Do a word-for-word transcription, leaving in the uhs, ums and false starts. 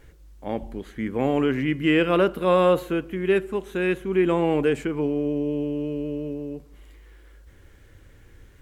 En poursuivant le gibier à la trace, tu les forçais sous l'élan des chevaux.